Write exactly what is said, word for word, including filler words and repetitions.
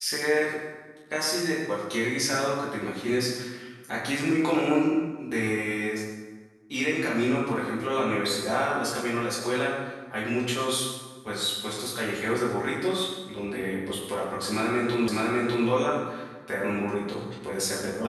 Ser casi de cualquier guisado que te imagines. Aquí es muy común de ir en camino, por ejemplo, a la universidad, vas camino a la escuela. Hay muchos, pues, puestos callejeros de burritos, donde, pues, por aproximadamente un, aproximadamente un dólar te dan un burrito. Puede ser de